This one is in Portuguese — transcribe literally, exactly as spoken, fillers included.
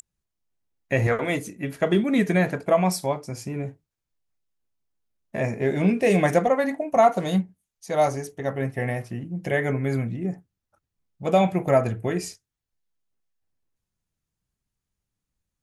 É, realmente, e fica bem bonito, né? Até pra tirar umas fotos assim, né? É, eu, eu não tenho, mas dá pra ver de comprar também. Sei lá, às vezes pegar pela internet e entrega no mesmo dia. Vou dar uma procurada depois.